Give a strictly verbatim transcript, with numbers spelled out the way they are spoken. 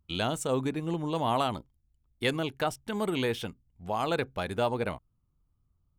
എല്ലാ സൗകര്യങ്ങളുമുള്ള മാളാണ്, എന്നാൽ customer relation വളരെ പരിതാപകരമാ.